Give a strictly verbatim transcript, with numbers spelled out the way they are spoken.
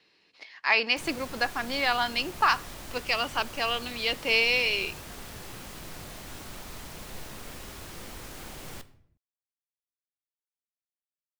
Aí nesse grupo da família ela nem tá, porque ela sabe que ela não ia ter...